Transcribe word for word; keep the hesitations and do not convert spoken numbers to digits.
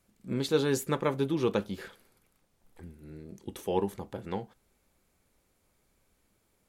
Myślę, że jest naprawdę dużo takich utworów na pewno.